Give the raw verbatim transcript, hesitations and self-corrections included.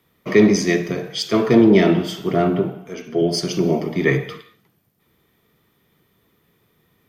Uma camiseta estão caminhando segurando as bolsas no ombro direito.